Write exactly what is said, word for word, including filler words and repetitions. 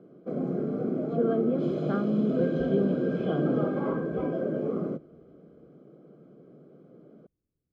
Человек с самыми большими ушами.